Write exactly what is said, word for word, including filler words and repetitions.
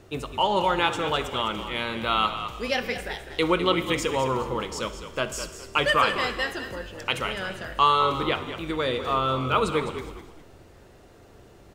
means all of our natural light's gone, and uh... we gotta fix that. It wouldn't let me fix it while we're recording, so that's... I tried. That's okay, that's unfortunate. I tried. Yeah, that's all right. Um, but yeah, either way, um, that was a big one.